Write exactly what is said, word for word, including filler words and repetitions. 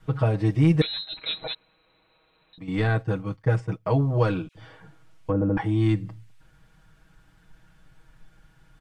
حلقة جديدة بيات البودكاست الأول والوحيد